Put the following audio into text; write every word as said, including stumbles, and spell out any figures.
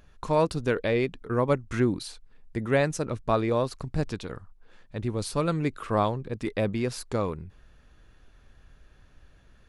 called to their aid Robert Bruce, the grandson of Baliol's competitor, and he was solemnly crowned at the Abbey of Scone.